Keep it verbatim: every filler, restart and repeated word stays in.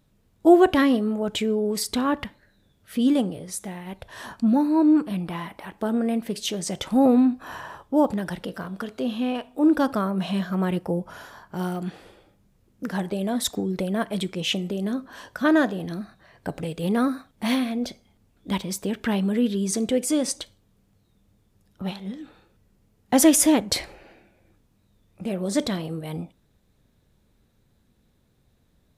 Over time, what you start feeling is that mom and dad are permanent fixtures at home. वो अपना घर के काम करते हैं, उनका काम है हमारे को आ, घर देना, स्कूल देना, एजुकेशन देना, खाना देना, कपड़े देना, and that is their primary reason to exist. Well, as I said, there was a time when